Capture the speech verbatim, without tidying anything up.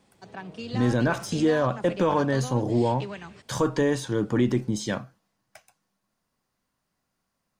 Mais un artilleur éperonnait son rouan, trottait sur le polytechnicien.